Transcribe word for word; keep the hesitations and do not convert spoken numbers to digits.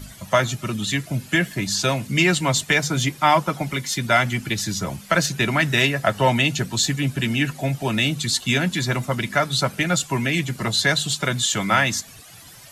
capaz de produzir com perfeição mesmo as peças de alta complexidade e precisão. Para se ter uma ideia, atualmente é possível imprimir componentes que antes eram fabricados apenas por meio de processos tradicionais